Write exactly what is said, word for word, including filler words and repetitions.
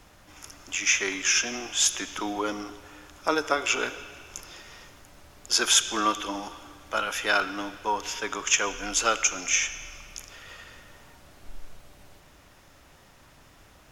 dzisiejszym z tytułem, ale także ze wspólnotą parafialną, bo od tego chciałbym zacząć.